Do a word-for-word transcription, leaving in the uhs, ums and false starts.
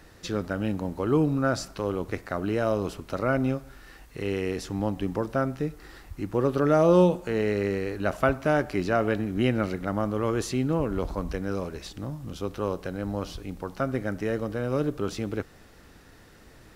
Hicieron también con columnas, todo lo que es cableado subterráneo, eh, es un monto importante. Y por otro lado, eh, la falta que ya ven, vienen reclamando los vecinos, los contenedores, ¿no? Nosotros tenemos importante cantidad de contenedores, pero siempre